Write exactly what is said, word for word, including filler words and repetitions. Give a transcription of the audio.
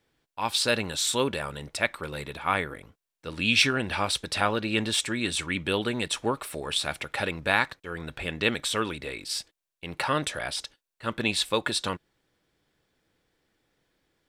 offsetting a slowdown in tech-related hiring. The leisure and hospitality industry is rebuilding its workforce after cutting back during the pandemic's early days. In contrast, companies focused on